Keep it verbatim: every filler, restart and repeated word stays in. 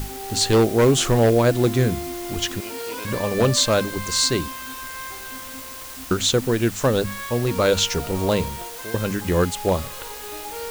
This hill rose from a wide lagoon, which communicated on one side with the sea, separated from it only by a strip of land, four hundred yards wide.